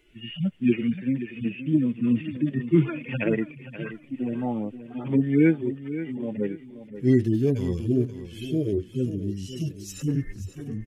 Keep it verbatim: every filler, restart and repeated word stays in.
harmonieuse et d'ailleurs, une option en termes de médecine.